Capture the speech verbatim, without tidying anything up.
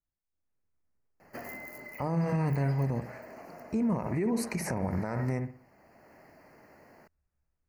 ああ、なるほど。今、りょうすけさんは何年